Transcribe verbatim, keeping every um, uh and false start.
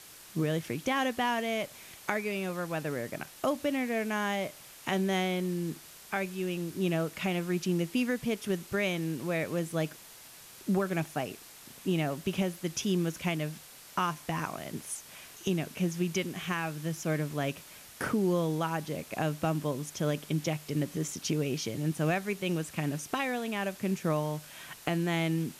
really freaked out about it, arguing over whether we were going to open it or not. And then arguing, you know, kind of reaching the fever pitch with Bryn where it was like, we're going to fight, you know, because the team was kind of off balance, you know, because we didn't have the sort of like cool logic of Bumbles to like inject into this situation. And so everything was kind of spiraling out of control. And then